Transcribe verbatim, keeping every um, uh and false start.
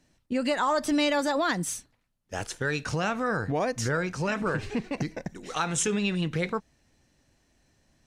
you'll get all the tomatoes at once. That's very clever. What? Very clever. I'm assuming you mean paper